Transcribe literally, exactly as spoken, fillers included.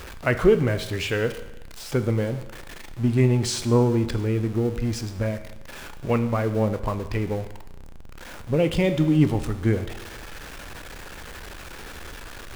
I could, Master Sheriff, said the man, beginning slowly to lay the gold pieces back, one by one upon the table. But I can't do evil for good.